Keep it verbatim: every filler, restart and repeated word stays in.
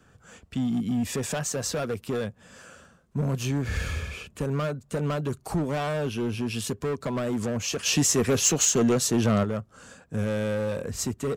Puis il fait face à ça avec, euh, mon Dieu, tellement, tellement de courage. Je ne sais pas comment ils vont chercher ces ressources-là, ces gens-là. Euh, c'était